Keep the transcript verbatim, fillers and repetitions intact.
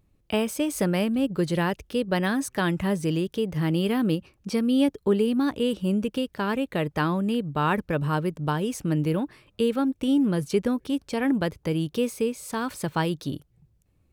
ऐसे समय में गुजरात के बनासकांठा ज़िले के धानेरा में जमीयत उलेमा ए हिंद के कार्यकर्ताओं ने बाढ़ प्रभावित बाईस मंदिरों एवं तीन मस्जिदों की चरणबद्ध तरीके से साफ़ सफ़ाई की।